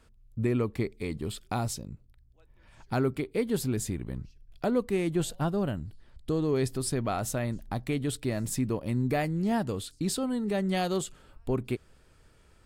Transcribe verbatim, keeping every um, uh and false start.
de lo que ellos hacen, a lo que ellos les sirven, a lo que ellos adoran. Todo esto se basa en aquellos que han sido engañados y son engañados porque